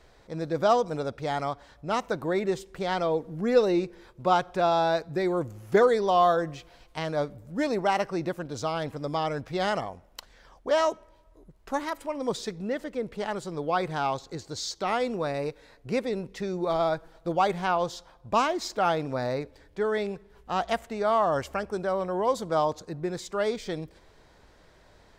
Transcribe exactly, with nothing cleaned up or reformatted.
in the development of the piano. Not the greatest piano, really, but uh, they were very large and a really radically different design from the modern piano. Well, perhaps one of the most significant pianos in the White House is the Steinway, given to uh, the White House by Steinway during uh, F D R's, Franklin Delano Roosevelt's administration.